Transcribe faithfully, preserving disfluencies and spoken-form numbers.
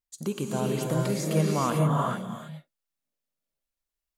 Digitaalisten riskien maailma.